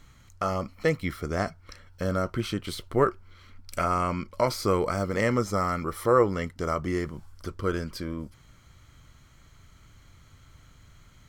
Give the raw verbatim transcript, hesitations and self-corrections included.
Um, thank you for that, and I appreciate your support. Um, also, I have an Amazon referral link that I'll be able to put into